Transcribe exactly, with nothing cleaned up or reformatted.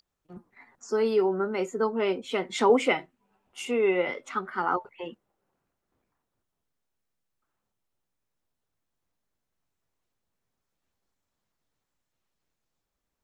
所以我们每次都会选首选去唱卡拉 OK。